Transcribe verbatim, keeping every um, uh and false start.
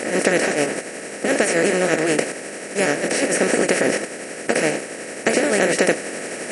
We started talking. No buzzer, even though I had weed. Yeah, but she was completely different. Okay. I generally understood it.